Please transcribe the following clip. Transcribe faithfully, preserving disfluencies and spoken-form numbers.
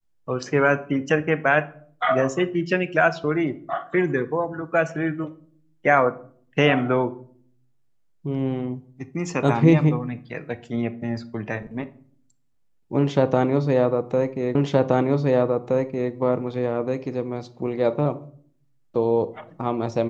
और उसके बाद टीचर के बाद जैसे ही टीचर ने क्लास छोड़ी, फिर देखो हम लोग का असली रूप क्या हो थे हम लोग। हम्म। इतनी शैतानी हम अभी लोगों ने किया रखी है अपने स्कूल टाइम में। उन शैतानियों से याद आता है कि उन शैतानियों से याद आता है कि एक बार मुझे याद है कि जब मैं स्कूल गया था तो हम